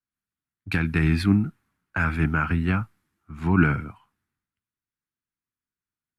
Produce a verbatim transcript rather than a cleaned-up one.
Galdeazun, Ave Maria, voleurs.